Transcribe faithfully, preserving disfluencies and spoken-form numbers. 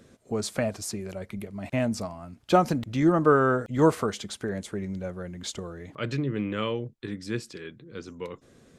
was fantasy that I could get my hands on. Jonathan, do you remember your first experience reading The Neverending Story? I didn't even know it existed as a book.